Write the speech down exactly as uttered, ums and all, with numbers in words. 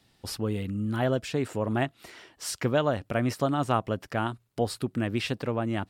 o svojej najlepšej forme. Skvelé premyslená zápletka, postupné vyšetrovanie a